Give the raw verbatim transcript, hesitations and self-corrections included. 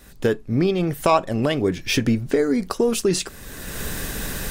that meaning, thought, and language should be very closely